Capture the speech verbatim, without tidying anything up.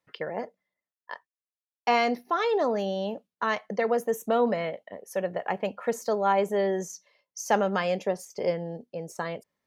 accurate. And finally, I, there was this moment sort of that I think crystallizes some of my interest in, in science.